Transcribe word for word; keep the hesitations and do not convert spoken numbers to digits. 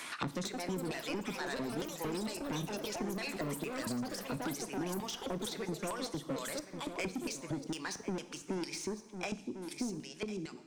Αυτό σημαίνει δηλαδή ότι η παραγωγή μπορεί να υπάρχει και στις δεύτερες χώρες. Αυτή τη στιγμή όμως, όπως σημαίνει σε όλες τις χώρες, έχει και στη δική μας την επιστήριση, έχει συμβεί, δεν είναι